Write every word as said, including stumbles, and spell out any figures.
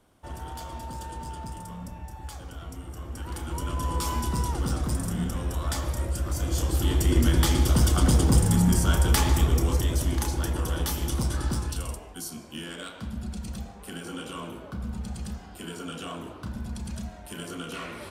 Killers in the jungle. Killers in the jungle. Killers in the jungle.